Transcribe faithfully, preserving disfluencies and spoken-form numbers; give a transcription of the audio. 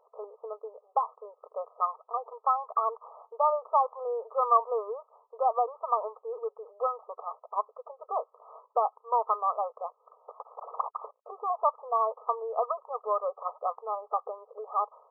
to some of the best musical theatre songs I can find, and very excitingly, drumroll please, get ready for my interview with the wonderful cast of Dickens the Great, but more from that later. Kicking us off tonight from the original Broadway cast of Mary Poppins, we have